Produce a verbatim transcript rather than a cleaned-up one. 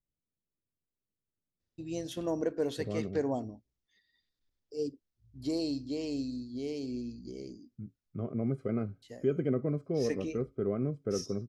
Muy bien su nombre, pero sé que es Probablemente. peruano. Eh, Jay, Jay, Jay, Jay. No, no me suena. Ya. Fíjate que no conozco Sé que raperos peruanos, pero conozco